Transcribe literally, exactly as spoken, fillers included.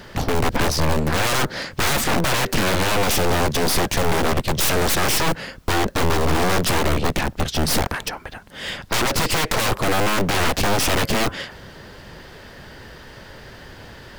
پذیرنده دارن و افراد برای تغییر نشانه جنسیت چون موردی که شناساییشون باید عملکرد جراحی تطبیق جنسیت انجام بدن. البته که کارکنان دولتی مشارکت